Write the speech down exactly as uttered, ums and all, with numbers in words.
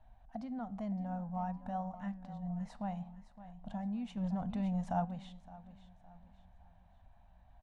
I did not then know why Belle acted in this way, but I knew she was not doing as I wished.